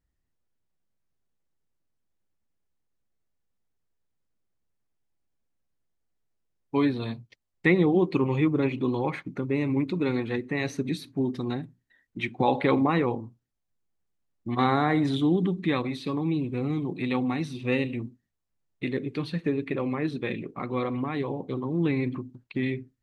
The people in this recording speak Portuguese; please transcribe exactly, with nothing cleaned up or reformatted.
Pois é. Tem outro no Rio Grande do Norte que também é muito grande. Aí tem essa disputa, né? De qual que é o maior. Mas o do Piauí, se eu não me engano, ele é o mais velho. Ele, é- eu tenho certeza que ele é o mais velho. Agora, maior, eu não lembro, porque